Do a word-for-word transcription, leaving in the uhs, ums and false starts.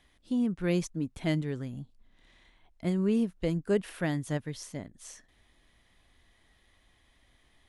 He embraced me tenderly, and we have been good friends ever since.